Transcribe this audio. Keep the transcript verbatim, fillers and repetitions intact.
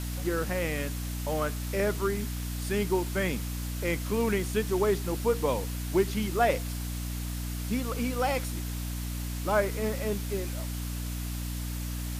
your hand on every single thing, including situational football, which he lacks. He he lacks it. Like and and, and